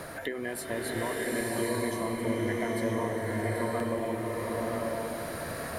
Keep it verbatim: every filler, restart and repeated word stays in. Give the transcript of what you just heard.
Effectiveness has not been clearly shown for metamcel or microbiome.